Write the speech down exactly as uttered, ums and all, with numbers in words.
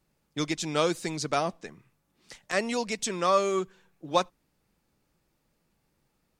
You'll get to know things about them. And you'll get to know what